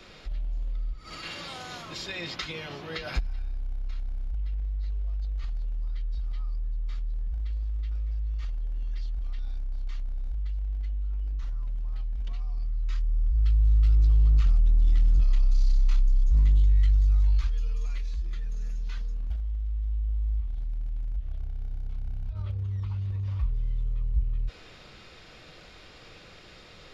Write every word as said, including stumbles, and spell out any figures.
They say it's getting real hot.